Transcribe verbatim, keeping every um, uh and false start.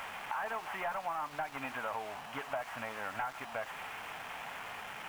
I don't see, I don't want to, I'm not getting into the whole get vaccinated or not get vaccinated.